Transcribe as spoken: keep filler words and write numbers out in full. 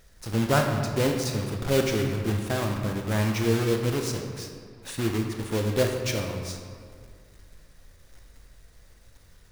of indictment against him for perjury had been found by the grand jury of Middlesex, a few weeks before the death of Charles.